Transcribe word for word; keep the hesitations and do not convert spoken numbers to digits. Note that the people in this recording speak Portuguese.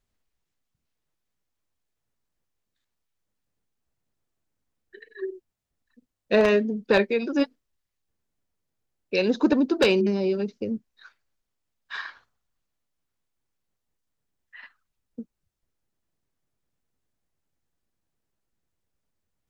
É, espero que ele não, seja- ele não escuta muito bem, né? Aí eu acho que.